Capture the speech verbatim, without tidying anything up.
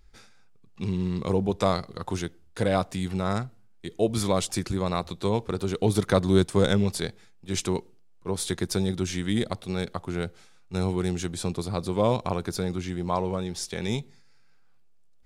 mm, robota akože kreatívna je obzvlášť citlivá na toto, pretože odzrkadľuje tvoje emócie. Kdežto proste, keď sa niekto živí, a to ne, akože nehovorím, že by som to zhadzoval, ale keď sa niekto živí malovaním steny,